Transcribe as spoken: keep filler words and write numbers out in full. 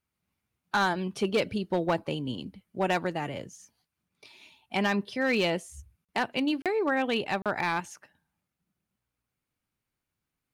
um, to get people what they need, whatever that is. And I'm curious, and you very rarely ever ask,